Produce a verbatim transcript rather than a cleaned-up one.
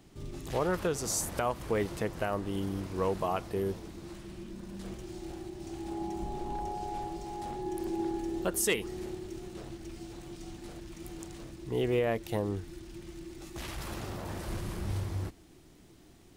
I wonder if there's a stealth way to take down the robot, dude. Let's see. Maybe I can...